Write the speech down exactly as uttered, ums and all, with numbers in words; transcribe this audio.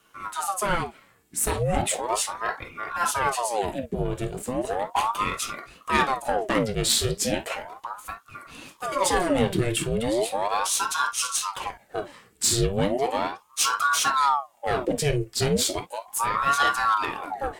就是在三月初的时候，那时候其实有一波这个疯狂的 package， 大家都在办这个世界卡的部分。那那个时候还没有推出，就是说呃世界机器卡，呃，指纹这个指定信号，呃，不见真实的影子，那些真的累了。